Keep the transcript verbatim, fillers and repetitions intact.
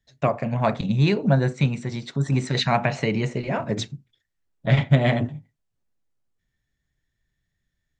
toca no Rock in Rio, mas assim, se a gente conseguisse fechar uma parceria, seria ótimo.